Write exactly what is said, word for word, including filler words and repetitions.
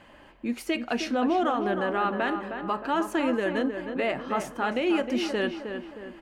Yüksek, Yüksek aşılama, aşılama oranlarına rağmen vaka sayılarının ve hastaneye yatışların